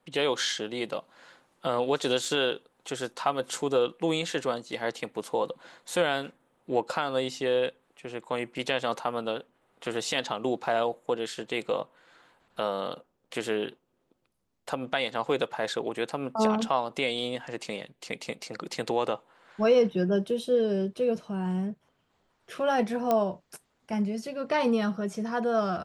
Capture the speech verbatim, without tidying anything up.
比较有实力的。嗯，我指的是就是他们出的录音室专辑还是挺不错的。虽然我看了一些就是关于 B 站上他们的就是现场录拍或者是这个呃就是他们办演唱会的拍摄，我觉得他们假嗯，唱电音还是挺严挺挺挺挺多的。我也觉得就是这个团出来之后，感觉这个概念和其他的